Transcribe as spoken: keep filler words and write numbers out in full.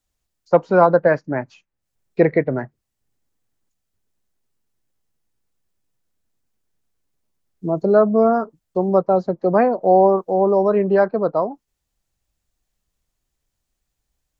सबसे ज्यादा test match cricket में? मतलब तुम बता सकते हो भाई, और ऑल ओवर इंडिया के बताओ।